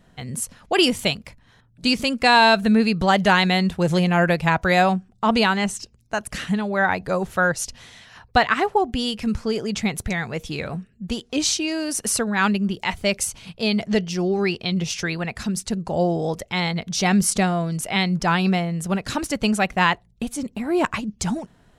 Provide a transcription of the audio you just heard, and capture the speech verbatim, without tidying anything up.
What do you think? Do you think of the movie Blood Diamond with Leonardo DiCaprio? I'll be honest, that's kind of where I go first. But I will be completely transparent with you. The issues surrounding the ethics in the jewelry industry when it comes to gold and gemstones and diamonds, when it comes to things like that, it's an area I don't